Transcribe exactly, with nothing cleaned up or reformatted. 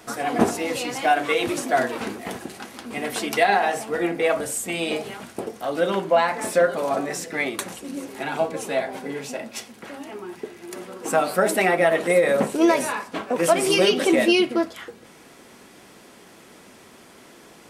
And I'm going to see if she's got a baby started in there. And if she does, we're going to be able to see a little black circle on this screen. And I hope it's there for your sake. So first thing I got to do I mean, like, is, this what is if you lubricant. Get confused with